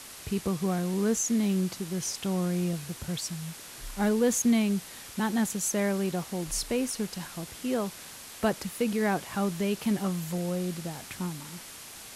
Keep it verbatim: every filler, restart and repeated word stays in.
people who are listening to the story of the person are listening not necessarily to hold space or to help heal, but to figure out how they can avoid that trauma.